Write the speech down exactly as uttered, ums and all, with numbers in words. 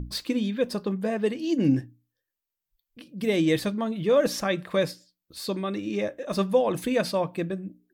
skrivet så att de väver in grejer så att man gör sidequests som man är, alltså valfria saker, men